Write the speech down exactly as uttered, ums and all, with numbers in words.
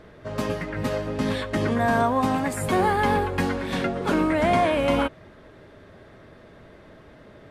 And I wanna stop.